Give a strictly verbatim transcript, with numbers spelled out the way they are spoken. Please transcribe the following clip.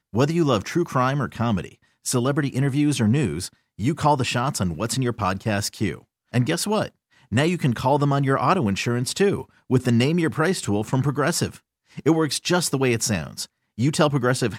Whether you love true crime or comedy, celebrity interviews or news, you call the shots on what's in your podcast queue. And guess what? Now you can call them on your auto insurance too with the Name Your Price tool from Progressive. It works just the way it sounds. You tell Progressive